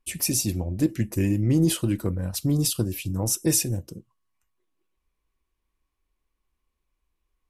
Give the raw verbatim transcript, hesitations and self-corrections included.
successivement député, ministre du Commerce, ministre des Finances et sénateur.